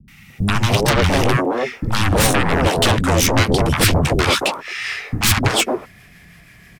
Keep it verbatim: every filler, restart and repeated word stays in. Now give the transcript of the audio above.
Avant de mourir, il y a quelques humains qui profitent du parc. C'est pas sûr.